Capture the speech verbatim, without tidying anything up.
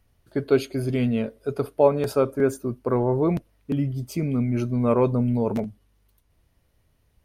точки зрения, это вполне соответствует правовым и легитимным международным нормам.